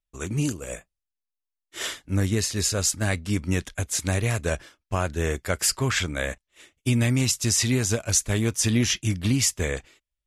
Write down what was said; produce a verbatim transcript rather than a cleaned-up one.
милая. Но если сосна гибнет от снаряда, падая как скошенная, и на месте среза остается лишь иглистая,